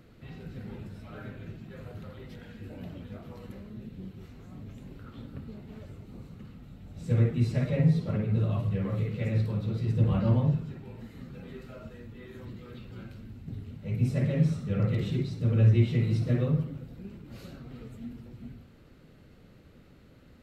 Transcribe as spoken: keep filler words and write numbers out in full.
seventy seconds parameter of the rocket carrier's control system are normal. eighty seconds, the rocket ship stabilization is stable.